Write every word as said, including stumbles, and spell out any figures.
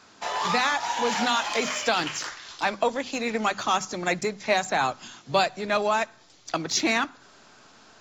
That was not a stunt. I'm overheated in my costume and I did pass out. But you know what? I'm a champ.